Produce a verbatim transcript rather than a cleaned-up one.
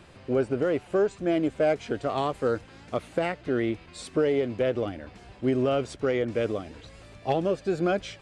was the very first manufacturer to offer a factory spray and bed liner. We love spray and bed liners. Almost as much